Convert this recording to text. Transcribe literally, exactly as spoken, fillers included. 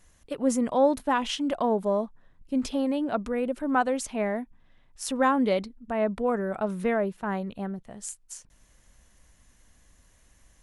It was an old-fashioned oval containing a braid of her mother's hair, surrounded by a border of very fine amethysts.